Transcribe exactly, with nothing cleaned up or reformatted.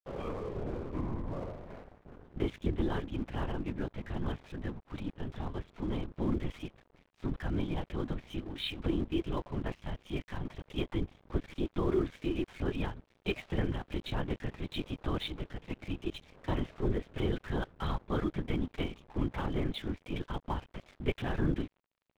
Deschide larg intrarea în biblioteca noastră de bucurii pentru a vă spune bun găsit. Sunt Camelia Teodosiu și vă invit la o conversație ca între prieteni cu scriitorul Filip Florian, extrem de apreciat de către cititori și de către critici, care spun despre el că a apărut de nicăieri, cu un talent și un stil aparte, declarându-i